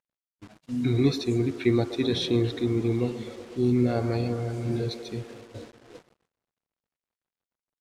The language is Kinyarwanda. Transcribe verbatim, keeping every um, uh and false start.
Minisitiri muri Primature ashinzwe imirimo y'Inama y'Abaminisitiri.